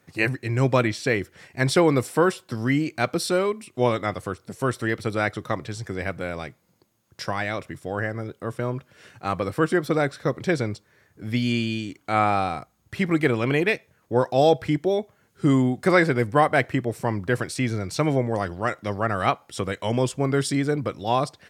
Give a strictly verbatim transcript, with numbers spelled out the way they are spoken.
And nobody's safe. And so in the first three episodes, well, not the first, the first three episodes of actual competition, because they had the like tryouts beforehand that are filmed. Uh, but the first three episodes of actual competitions, the uh, people who get eliminated were all people who, because like I said, they've brought back people from different seasons, and some of them were like run, the runner-up, so they almost won their season but lost.